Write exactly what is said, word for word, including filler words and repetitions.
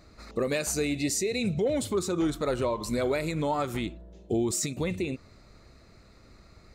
Promessas aí de serem bons processadores para jogos, né? O R nove, o cinquenta e nove